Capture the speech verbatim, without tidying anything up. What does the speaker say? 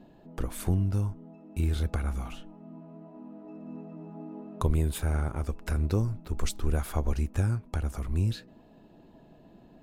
profundo y reparador. Comienza adoptando tu postura favorita para dormir